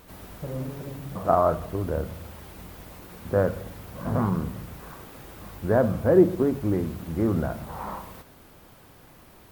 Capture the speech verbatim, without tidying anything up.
of our students that they have very quickly given us